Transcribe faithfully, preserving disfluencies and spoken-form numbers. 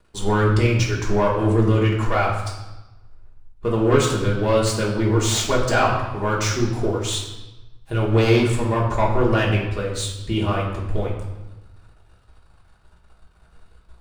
were a danger to our overloaded craft. But the worst of it was that we were swept out of our true course and away from our proper landing place behind the point.